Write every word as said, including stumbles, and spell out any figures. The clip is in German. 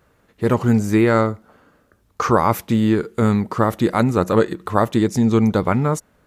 ja doch einen sehr crafty, ähm, crafty Ansatz. Aber crafty jetzt nicht in so einem, da wanderst